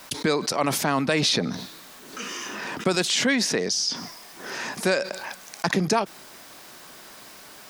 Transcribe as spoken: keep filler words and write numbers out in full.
built on a foundation. But the truth is that a conductor